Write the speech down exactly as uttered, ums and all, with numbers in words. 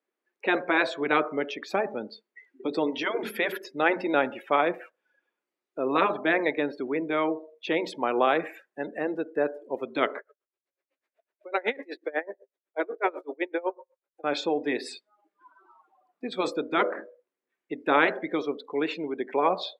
can pass without much excitement. But on June fifth, nineteen ninety-five, a loud bang against the window changed my life and ended that of a duck. When I heard this bang, I looked out of the window and I saw this. This was the duck. It died because of the collision with the glass,